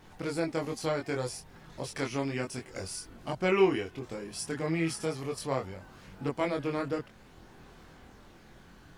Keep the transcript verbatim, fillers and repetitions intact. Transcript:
prezydenta Wrocławia, teraz oskarżony Jacek S. Apeluję tutaj z tego miejsca z Wrocławia do pana Donalda